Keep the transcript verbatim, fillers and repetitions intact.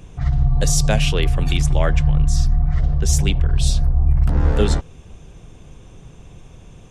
especially from these large ones, the sleepers. Those